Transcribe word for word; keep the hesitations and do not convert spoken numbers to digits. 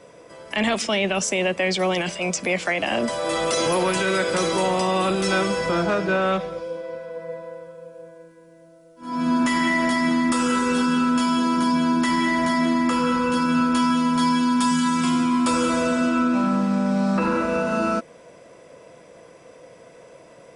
And hopefully they'll see that there's really nothing to be afraid of.